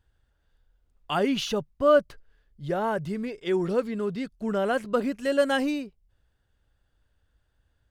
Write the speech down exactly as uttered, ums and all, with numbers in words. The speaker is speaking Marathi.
आईशपथ! याआधी मी एवढं विनोदी कुणालाच बघितलेलं नाही!